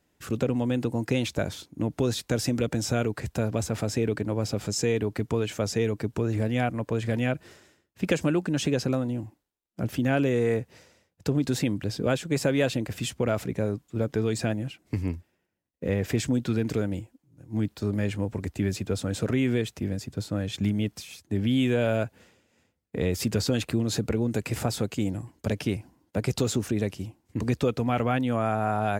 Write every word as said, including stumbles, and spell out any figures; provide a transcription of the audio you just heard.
Disfrutar um momento com quem estás. Não podes estar sempre a pensar o que estás, vas a fazer, o que não vas a fazer, o que podes fazer, o que podes ganhar, não podes ganhar. Ficas maluco e não chegas a lado nenhum. Al final é, é tudo muito simples. Eu acho que essa viagem que fiz por África durante dois anos uhum. é, fez muito dentro de mim. Muito mesmo, porque estive em situações horríveis, estive em situações limites de vida, é, situações que uno se pergunta: o que faço aqui? Não? Para quê? Para que estou a sofrer aqui? Porque estou a tomar banho a